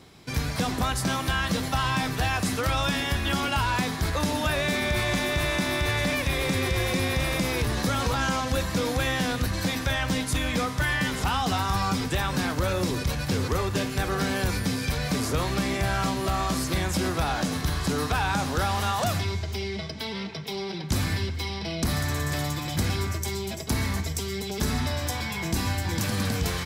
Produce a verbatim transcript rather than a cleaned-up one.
Don't punch no nine to five, that's throwing your life away. Run wild with the wind, be family to your friends. Hold on down that road, the road that never ends. 'Cause only outlaws can survive, survive, run on.